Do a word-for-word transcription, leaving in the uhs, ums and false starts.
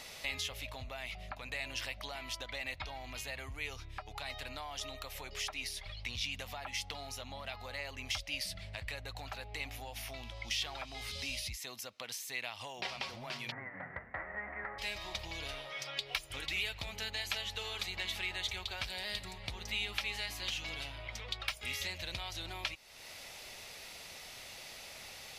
Entes só ficam bem quando é nos reclames da Benetton, mas era real, o cá entre nós nunca foi postiço. Tingido a vários tons, amor, aguarela e mestiço. A cada contratempo vou ao fundo, o chão é movediço. E se eu desaparecer, I hope I'm the one you miss. Tempo cura, perdi a conta dessas dores e das feridas que eu carrego. Por ti eu fiz essa jura, e se entre nós eu não vi.